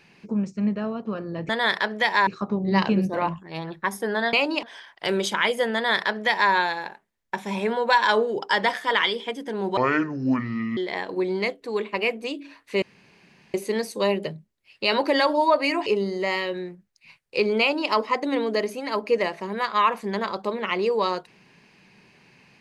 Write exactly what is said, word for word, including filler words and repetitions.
من السن دوت، ولا دي انا ابدا خطوة لا ممكن تعملها؟ بصراحه يعني حاسه ان انا يعني مش عايزه ان انا ابدا افهمه بقى او ادخل عليه حته الموبايل وال... والنت والحاجات دي في السن الصغير ده. يعني ممكن لو هو بيروح ال... الناني او حد من المدرسين او كده، فاهمه، اعرف ان انا اطمن عليه